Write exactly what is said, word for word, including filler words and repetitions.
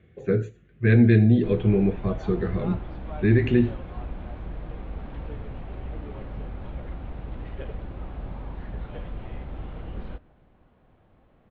setzt, werden wir nie autonome Fahrzeuge haben. Lediglich